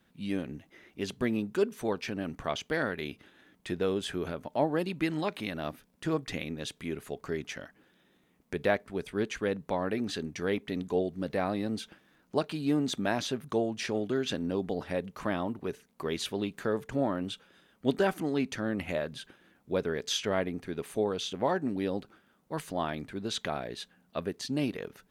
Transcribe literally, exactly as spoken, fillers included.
Yun is bringing good fortune and prosperity to those who have already been lucky enough to obtain this beautiful creature. Bedecked with rich red bardings and draped in gold medallions, Lucky Yun's massive gold shoulders and noble head crowned with gracefully curved horns will definitely turn heads, whether it's striding through the forests of Ardenweald or flying through the skies of its native